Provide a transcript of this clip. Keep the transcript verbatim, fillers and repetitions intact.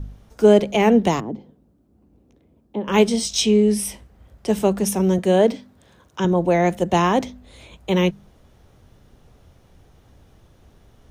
good and bad. And I just choose to focus on the good. I'm aware of the bad, and I